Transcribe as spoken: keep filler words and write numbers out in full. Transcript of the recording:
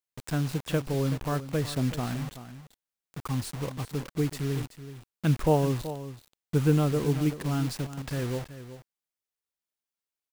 attends the chapel in Park Place sometimes, the constable uttered weightily, and paused, with another oblique glance at the table.